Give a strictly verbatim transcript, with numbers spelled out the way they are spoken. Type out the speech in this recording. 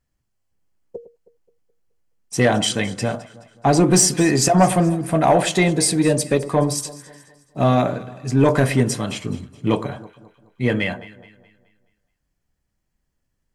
Sehr anstrengend, ja. Also bis, bis ich sag mal, von, von Aufstehen, bis du wieder ins Bett kommst, äh, ist locker vierundzwanzig Stunden. Locker. Eher mehr.